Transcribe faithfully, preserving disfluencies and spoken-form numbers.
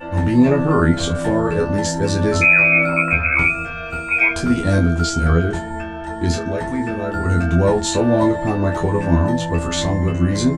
I'm being in a hurry, so far at least as it is to the end of this narrative. Is it likely that I would have dwelled so long upon my coat of arms, but for some good reason?